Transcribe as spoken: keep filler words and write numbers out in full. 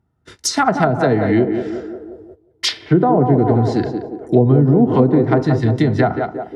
恰恰在于迟到这个东西，我们如何对它进行定价，